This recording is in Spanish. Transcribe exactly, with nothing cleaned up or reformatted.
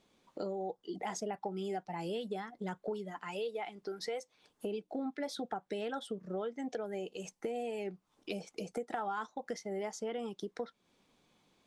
o hace la comida para ella, la cuida a ella. Entonces él cumple su papel o su rol dentro de este, este trabajo que se debe hacer en equipos